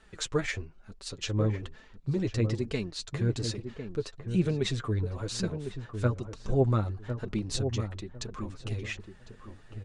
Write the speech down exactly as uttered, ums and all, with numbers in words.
expression at such a moment militated against courtesy, but even Missus Greenough herself felt that the poor man had been subjected to provocation.